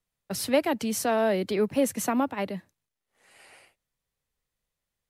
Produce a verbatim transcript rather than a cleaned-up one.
Og svækker de så det europæiske samarbejde?